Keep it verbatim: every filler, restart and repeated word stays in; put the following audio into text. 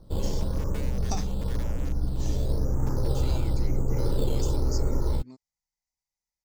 Claro, claro, pero no estamos en el gobierno.